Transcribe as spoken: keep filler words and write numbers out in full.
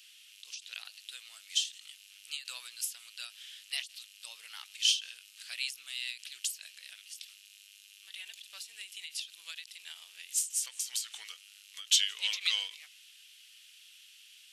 to što radi. To je moje mišljenje. Nije dovoljno samo da nešto dobro napiše. Harizma je ključ svega, ja mislim. Marijana, pretpostavljam da i ti nećeš odgovoriti na ovaj... Samo sekunda. Znači, ono kao...